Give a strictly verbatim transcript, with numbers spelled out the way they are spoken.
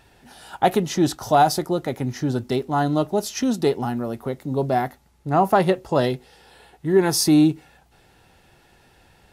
I can choose classic look. I can choose a Dateline look. Let's choose Dateline really quick and go back. Now if I hit play, you're going to see